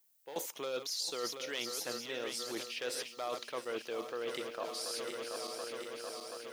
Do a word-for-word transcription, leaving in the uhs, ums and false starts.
Both clubs served drinks and meals which just about covered the operating costs.